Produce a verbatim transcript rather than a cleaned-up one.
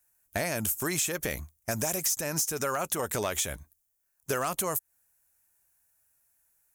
And free shipping, and that extends to their outdoor collection. Their outdoor